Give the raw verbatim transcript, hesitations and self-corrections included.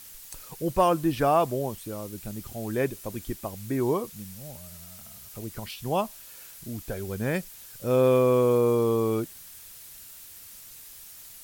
On parle déjà, bon, c'est avec un écran O L E D fabriqué par B O E, mais non, un fabricant chinois ou taïwanais. Euh...